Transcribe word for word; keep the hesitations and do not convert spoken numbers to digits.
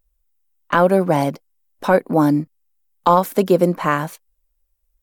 Outer Red, Part one, Off the Given Path,